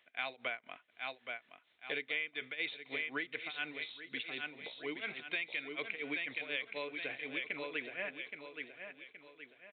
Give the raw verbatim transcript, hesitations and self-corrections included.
Alabama, Alabama. At a game that basically redefined was redefined. We went from thinking, okay, we can play it close to, hey, we can really win. We can really win. We can really win.